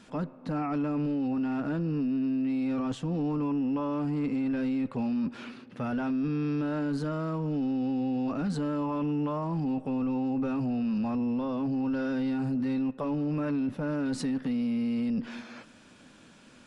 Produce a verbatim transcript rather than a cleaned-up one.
قد تعلمون أني رسول الله إليكم فلما زاغوا أزاغ الله قلوبهم والله لا يهدي القوم الفاسقين.